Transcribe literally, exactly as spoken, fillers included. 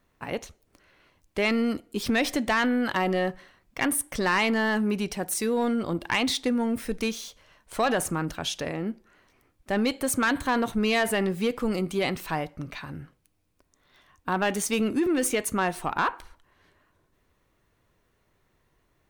Denn ich möchte dann eine ganz kleine Meditation und Einstimmung für dich vor das Mantra stellen, damit das Mantra noch mehr seine Wirkung in dir entfalten kann. Aber deswegen üben wir es jetzt mal vorab.